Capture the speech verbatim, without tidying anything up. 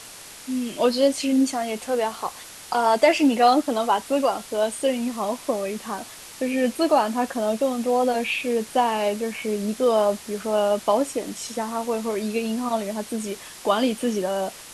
嗯，我觉得其实你想的也特别好，呃，但是你刚刚可能把资管和私人银行混为一谈，就是资管它可能更多的是在就是一个比如说保险旗下，它会或者一个银行里面它自己管理自己的